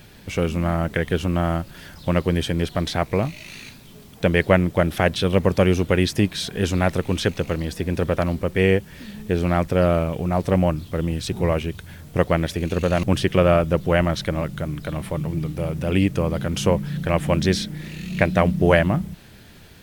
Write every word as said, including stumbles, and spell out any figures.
Això és una, crec que és una, una condició indispensable. També quan, quan faig repertoris operístics és un altre concepte per mi, estic interpretant un paper, és un altre, un altre món per mi psicològic, però quan estic interpretant un cicle de, de poemes que en el, que, que en el fons, de, de lit o de cançó, que en el fons és cantar un poema,